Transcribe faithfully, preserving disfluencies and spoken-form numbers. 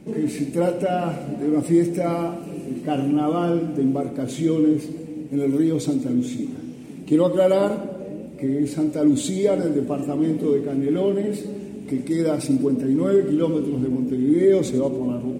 Que se trata de una fiesta, el carnaval de embarcaciones en el río Santa Lucía. Quiero aclarar que es Santa Lucía, en el departamento de Canelones, que queda a cincuenta y nueve kilómetros de Montevideo, se va por la ruta